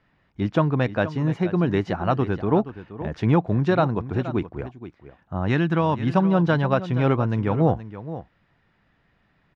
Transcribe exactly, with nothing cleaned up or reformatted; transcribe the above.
일정 금액까지는 세금을 내지 않아도 되도록 증여 공제라는 것도 해주고 있고요. 아, 예를 들어 미성년 자녀가 증여를 받는 경우